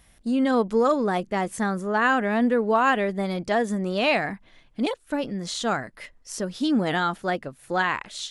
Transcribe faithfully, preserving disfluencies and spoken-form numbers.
You know, a blow like that sounds louder underwater than it does in the air, and it frightened the shark, so he went off like a flash.